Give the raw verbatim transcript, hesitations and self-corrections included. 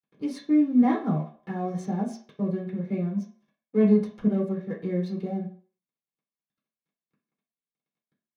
"You scream now?" Alice asked, holding her hands, ready to put over her ears again.